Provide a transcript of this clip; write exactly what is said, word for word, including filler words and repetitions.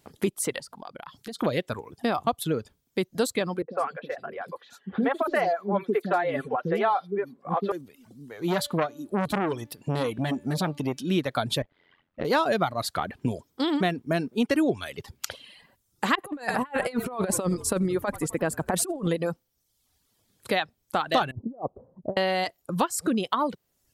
Vitsi, det skulle vara bra. Det skulle vara jätteroligt. Ja. Absolut. Då ska jag nog bli så engagerad jag också. Men får se om fixar en plats. Jag, alltså... jag skulle vara otroligt nöjd, men, men samtidigt lite kanske, jag är överraskad nu. Mm. Men, men inte det omöjligt. Här, kommer, här är en fråga som, som ju faktiskt är ganska personlig nu. Ska jag ta det? Ta det. Ja. Eh, vad skulle ni aldrig